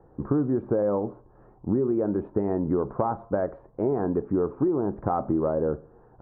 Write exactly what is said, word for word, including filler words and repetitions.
improve your sales, really understand your prospects, and if you're a freelance copywriter,